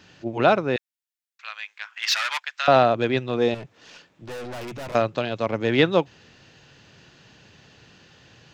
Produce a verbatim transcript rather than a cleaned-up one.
popular de flamenca. Y sabemos que está bebiendo de, de la guitarra de Antonio Torres, bebiendo